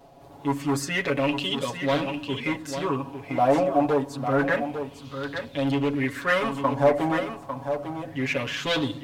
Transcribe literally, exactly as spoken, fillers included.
If you see the donkey of one who hates you lying under its burden, and you would refrain from helping it, you shall surely